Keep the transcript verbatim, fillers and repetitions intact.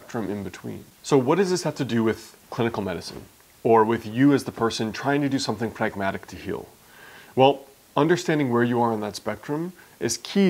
spectrum in between. So what does this have to do with clinical medicine, or with you as the person trying to do something pragmatic to heal? Well, understanding where you are on that spectrum is key